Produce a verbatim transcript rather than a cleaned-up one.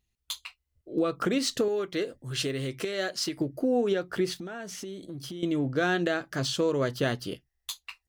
Wakristo wote husherehekea sikukuu ya Krismasi nchini Uganda kasoro wachache.